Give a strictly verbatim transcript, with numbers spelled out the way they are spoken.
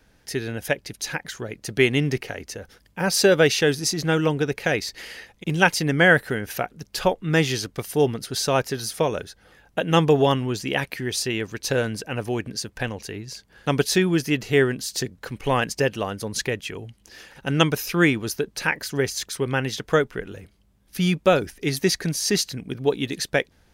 an effective tax rate to be an indicator. Our survey shows this is no longer the case. In Latin America, in fact, the top measures of performance were cited as follows. At number one was the accuracy of returns and avoidance of penalties. Number two was the adherence to compliance deadlines on schedule. And number three was that tax risks were managed appropriately. For you both, is this consistent with what you'd expect?